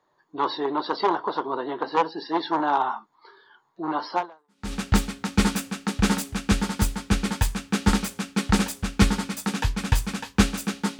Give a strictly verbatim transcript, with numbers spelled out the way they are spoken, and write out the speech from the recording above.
no se, no se hacían las cosas como tenían que hacerse, se hizo una, una sala.